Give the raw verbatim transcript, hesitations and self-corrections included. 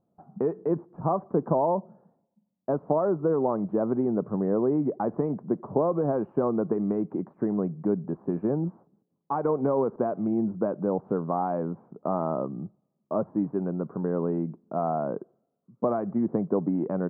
it, it's tough to call. As far as their longevity in the Premier League, I think the club has shown that they make extremely good decisions. I don't know if that means that they'll survive um, a season in the Premier League, uh, but I do think they'll be entertaining.